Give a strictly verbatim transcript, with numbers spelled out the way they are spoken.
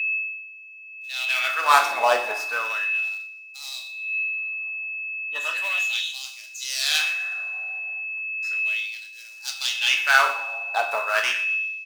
No, no Everlasting Life is still in. Uh, oh. Yes, that's what I side pockets. Yeah. So what are you gonna do? Have my knife out at the ready.